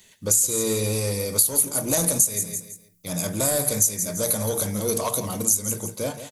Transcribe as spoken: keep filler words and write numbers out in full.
بس بس هو في قبلها كان سايبنا. يعني قبلها كان سايبنا، قبلها كان هو كان ناوي يتعاقد مع نادي الزمالك وبتاع.